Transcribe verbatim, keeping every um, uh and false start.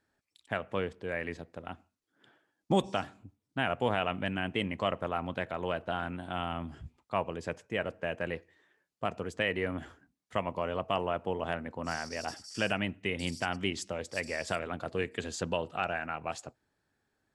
Helppo yhtyä, ei lisättävää. Mutta näillä puheilla mennään Tinni Korpelaan, mutta eka luetaan ähm, kaupalliset tiedotteet, eli Parturi Stadium promokoodilla pallo ja pullo helmikuun ajan vielä Fledaminttiin hintaan viisitoista E G Savilan katu ykkösessä Bolt Arenaan vasta.